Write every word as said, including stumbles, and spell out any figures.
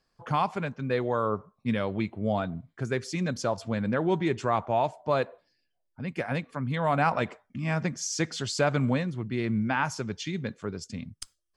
confident than they were, you know, week one, because they've seen themselves win, and there will be a drop off. But I think, I think from here on out, like, yeah, I think six or seven wins would be a massive achievement for this team.